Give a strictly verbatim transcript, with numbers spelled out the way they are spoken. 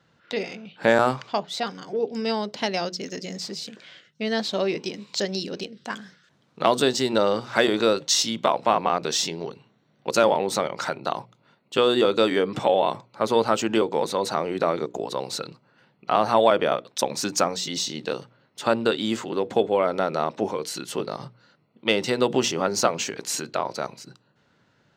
对，嘿啊，好像啊，我我没有太了解这件事情，因为那时候有点争议，有点大。然后最近呢，还有一个七宝爸妈的新闻，我在网络上有看到，就是有一个原 po 啊，他说他去遛狗的时候，常遇到一个国中生，然后他外表总是脏兮兮的，穿的衣服都破破烂烂啊，不合尺寸啊，每天都不喜欢上学，迟到这样子。